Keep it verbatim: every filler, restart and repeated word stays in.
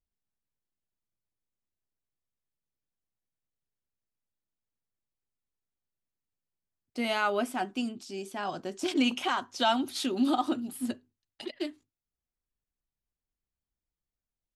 对啊，我想定制一下我的这里卡专属帽子。